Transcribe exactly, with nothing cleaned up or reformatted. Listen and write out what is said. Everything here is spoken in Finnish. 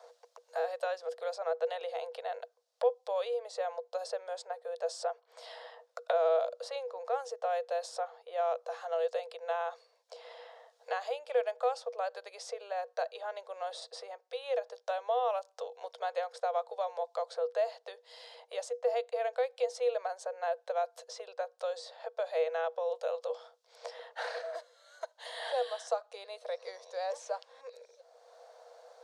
he taisivat kyllä sanoa, että nelihenkinen poppoo ihmisiä, mutta se myös näkyy tässä ö, sinkun kansitaiteessa, ja tähän on jotenkin nämä Nämä henkilöiden kasvot laitettu jotenkin silleen, että ihan niin kuin ne olisi siihen piirretty tai maalattu, mutta mä en tiedä, onko tämä vaan kuvanmuokkauksella tehty. Ja sitten he, heidän kaikkien silmänsä näyttävät siltä, että olisi höpöheinää polteltu. Semmoista sakkii Nitrek-yhtyeessä.